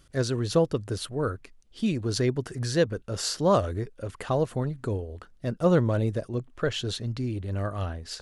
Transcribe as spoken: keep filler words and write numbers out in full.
As a result of this work, he was able to exhibit a slug of California gold and other money that looked precious indeed in our eyes.